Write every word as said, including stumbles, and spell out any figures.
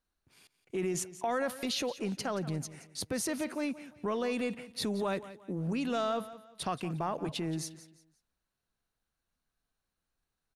It is artificial intelligence, specifically related to what we love talking about, which is